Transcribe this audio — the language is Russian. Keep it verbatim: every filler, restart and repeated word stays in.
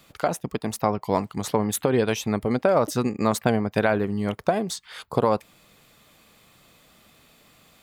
подкасти потім стали колонками. Словом, історію я точно не пам'ятаю, але це на основі матеріалів New York Times, коротко.